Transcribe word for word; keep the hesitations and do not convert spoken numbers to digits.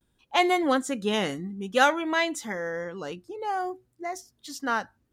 And then once again, Miguel reminds her, like, you know, let's just not